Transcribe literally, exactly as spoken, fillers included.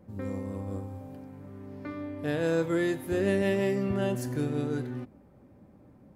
Lord, everything that's good